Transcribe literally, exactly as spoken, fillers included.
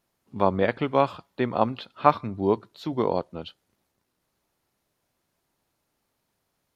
war Merkelbach dem Amt Hachenburg zugeordnet.